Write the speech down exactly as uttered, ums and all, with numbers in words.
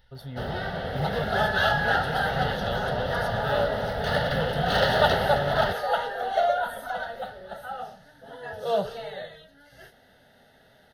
선수 이후